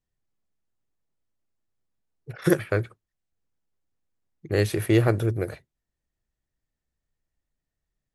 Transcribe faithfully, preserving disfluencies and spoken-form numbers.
حلو. ماشي، في حد في دماغي.